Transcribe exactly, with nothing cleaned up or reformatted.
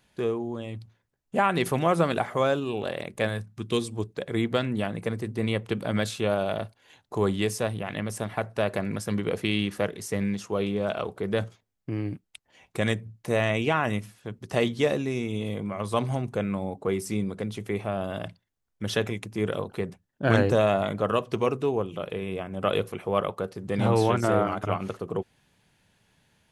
و- يعني في معظم الأحوال كانت بتظبط تقريبا، يعني كانت الدنيا بتبقى ماشية كويسة. يعني مثلا حتى كان مثلا بيبقى فيه فرق سن شوية أو كده. امم. كانت آه، يعني ف- بتهيألي معظمهم كانوا كويسين، ما كانش فيها مشاكل كتير أو كده. وأنت اي. جربت برضو ولا إيه؟ يعني رأيك في الحوار، أو كانت الدنيا هو ماشية إزاي انا معاك لو عندك تجربة؟